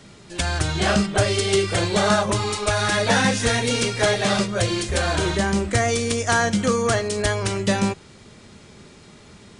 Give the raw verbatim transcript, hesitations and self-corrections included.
labbaik Allahumma la sharika labbaik. Idan kai addu'an nan dan